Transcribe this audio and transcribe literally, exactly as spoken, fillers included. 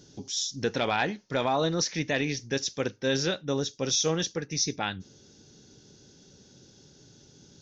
grups de treball prevalen els criteris d'expertesa de les persones participants.